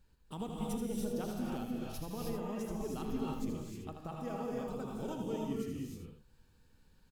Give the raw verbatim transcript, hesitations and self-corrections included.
আমার পিছনে বসা যাত্রীরা সমানে আমার দিকে লাথি মারছিল আর তাতে আমার মাথাটা গরম হয়ে গিয়েছিল।